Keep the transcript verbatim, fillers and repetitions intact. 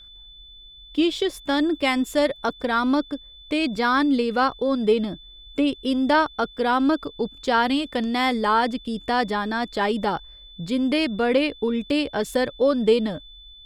किश स्तन कैंसर अक्रामक ते जानलेवा होंदे न ते इं'दा अक्रामक उपचारें कन्नै लाज कीता जाना चाहिदा जिं'दे बड़े उल्टे असर होंदे न।